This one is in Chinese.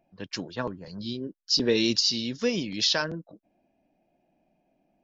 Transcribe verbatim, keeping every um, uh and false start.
的主要原因即为其位于山谷。